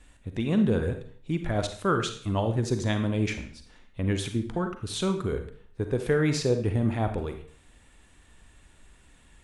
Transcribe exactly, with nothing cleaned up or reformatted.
At the end of it, he passed first in all his examinations, and his report was so good that the fairy said to him happily,